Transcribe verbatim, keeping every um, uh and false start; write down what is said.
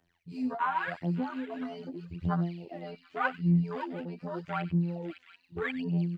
You are becoming a drug mule because drug mules bring in